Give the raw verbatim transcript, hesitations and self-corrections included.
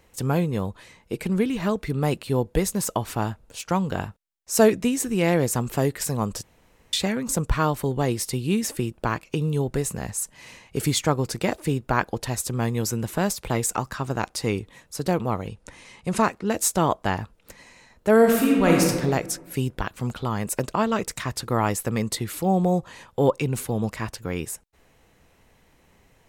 testimonial, it can really help you make your business offer stronger. So these are the areas I'm focusing on today, sharing some powerful ways to use feedback in your business. If you struggle to get feedback or testimonials in the first place, I'll cover that too, so don't worry. In fact, let's start there. There are a few ways to collect feedback from clients, and I like to categorize them into formal or informal categories.